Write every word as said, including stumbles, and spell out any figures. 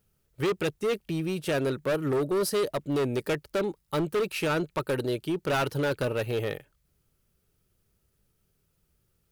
वे प्रत्येक TV channel पर लोगों से अपने निकटतम अंतरिक्ष यान पकड़ने की प्रार्थना कर रहे हैं।